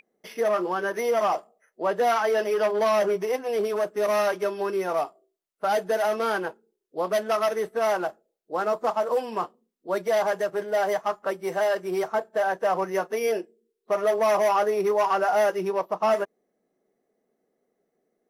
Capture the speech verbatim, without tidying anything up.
مبشرا ونذيرا وداعيا إلى الله بإذنه وسراجا منيرا، فأدى الأمانة وبلغ الرسالة ونصح الأمة وجاهد في الله حق جهاده حتى أتاه اليقين، صلى الله عليه وعلى آله وصحابه.